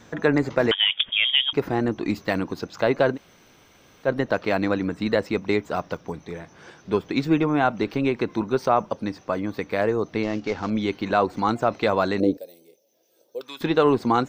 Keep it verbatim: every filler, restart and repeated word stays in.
Start करने से पहले के फ़ैन हैं तो इस चैनल को सब्सक्राइब कर दें कर दें ताकि आने वाली मज़ीद ऐसी अपडेट्स आप तक पहुंचती रहें। दोस्तों इस वीडियो में आप देखेंगे कि तुर्गत साहब अपने सिपाहियों से कह रहे होते हैं कि हम ये किला उस्मान साहब के हवाले नहीं करेंगे, और दूसरी तरफ उस्मान